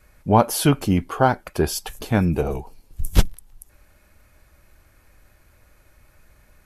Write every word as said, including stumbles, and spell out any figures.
Watsuki practiced kendo.